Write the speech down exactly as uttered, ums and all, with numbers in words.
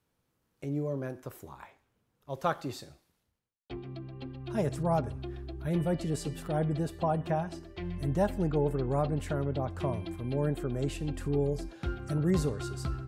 and you are meant to fly. I'll talk to you soon. Hi, it's Robin. I invite you to subscribe to this podcast and definitely go over to robin sharma dot com for more information, tools, and resources